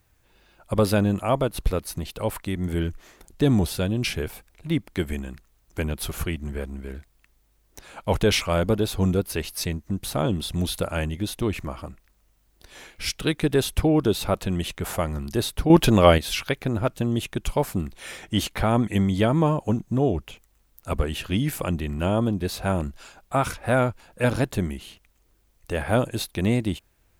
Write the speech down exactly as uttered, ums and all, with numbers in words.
aber seinen Arbeitsplatz nicht aufgeben will, der muss seinen Chef lieb gewinnen, wenn er zufrieden werden will. Auch der Schreiber des hundertsechzehnten Psalms musste einiges durchmachen. Stricke des Todes hatten mich gefangen, des Totenreichs Schrecken hatten mich getroffen. Ich kam im Jammer und Not, aber ich rief an den Namen des Herrn. Ach Herr, errette mich. Der Herr ist gnädig,